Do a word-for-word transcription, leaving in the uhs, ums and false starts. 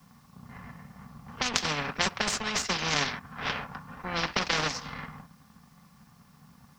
Thank you. That, that's nice to hear. I think I was